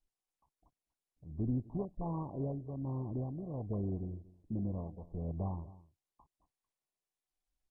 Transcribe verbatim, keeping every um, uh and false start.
Ngirikiota ya igana rĩa mĩrongo ĩrĩ nĩ mĩrongo kenda.